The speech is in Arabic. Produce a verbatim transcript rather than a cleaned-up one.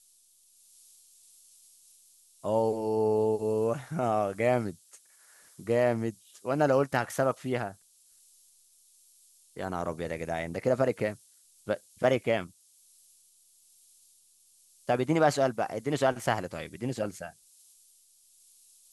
اوه آه، جامد. جامد. وانا لو قلت هكسبك فيها. يا نهار ابيض يا جدعان، ده كده فرق كام؟ ف- فرق كام؟ طب اديني بقى سؤال بقى، اديني سؤال سهل، طيب اديني سؤال سهل.